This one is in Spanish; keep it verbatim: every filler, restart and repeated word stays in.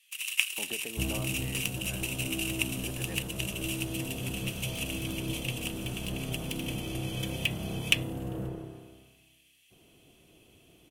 ¿Con qué te gustaba entretener?